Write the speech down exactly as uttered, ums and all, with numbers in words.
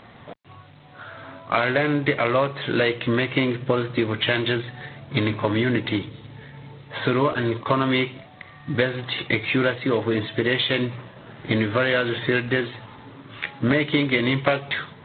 I learned a lot, like making positive changes in the community through an economic-based accuracy of inspiration in various fields, making an impact